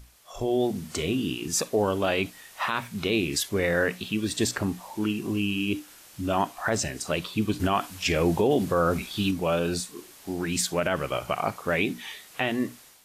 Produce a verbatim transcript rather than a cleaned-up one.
whole days or like half days where he was just completely not present. Like, he was not Joe Goldberg, he was Reese whatever the fuck, right? And